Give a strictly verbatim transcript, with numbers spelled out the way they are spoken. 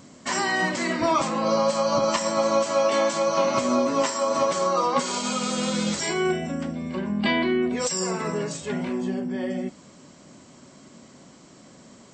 You're not a stranger, babe.